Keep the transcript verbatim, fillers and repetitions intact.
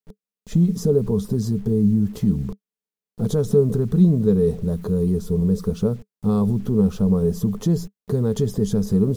și să le posteze pe YouTube. Această întreprindere, dacă e să o numesc așa, a avut un așa mare succes că în aceste șase luni